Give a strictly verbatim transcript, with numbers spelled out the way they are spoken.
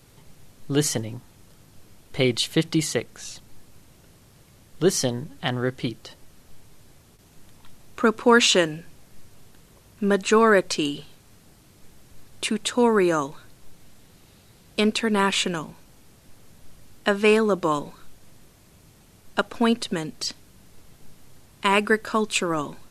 Listening. Page fifty-six. Listen and repeat. Proportion. Majority. Tutorial. International. Available. Appointment. Agricultural.